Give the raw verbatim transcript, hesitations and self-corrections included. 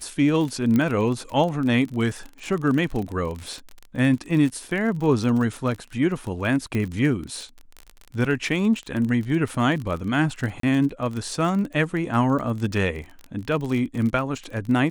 Its fields and meadows alternate with sugar maple groves, and in its fair bosom reflects beautiful landscape views that are changed and re-beautified by the master hand of the sun every hour of the day, and doubly embellished at night